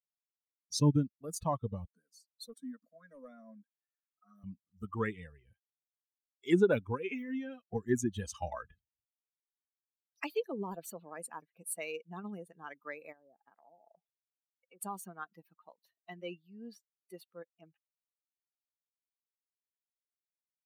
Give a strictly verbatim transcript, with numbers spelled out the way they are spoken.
So then let's talk about this. So to your point around um, the gray area, is it a gray area or is it just hard? I think a lot of civil rights advocates say not only is it not a gray area at all, it's also not difficult. And they use disparate